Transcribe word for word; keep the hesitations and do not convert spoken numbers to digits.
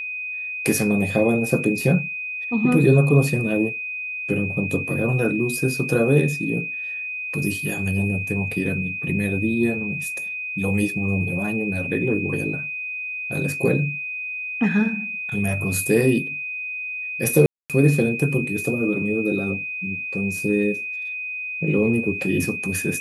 que se manejaba en esa pensión. Y pues Ujú. yo no conocía a nadie. Pero en cuanto apagaron las luces otra vez y yo, pues dije, ya mañana tengo que ir a mi primer día, ¿no? Este, lo mismo, no me baño, me arreglo y voy a la, a la escuela. Ajá. Me acosté y esta vez fue diferente porque yo estaba dormido de lado. Entonces, lo único que hizo, pues, es